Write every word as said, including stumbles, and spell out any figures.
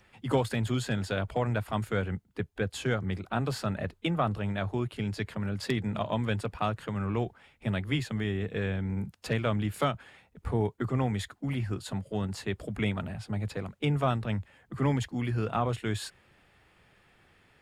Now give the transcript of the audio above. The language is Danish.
I gårsdagens udsendelse af rapporten, der fremførte debattør Mikkel Andersen, at indvandringen er hovedkilden til kriminaliteten, og omvendt så pegede kriminolog Henrik Vig, som vi øh, talte om lige før, på økonomisk ulighed som roden til problemerne. Så man kan tale om indvandring, økonomisk ulighed, arbejdsløs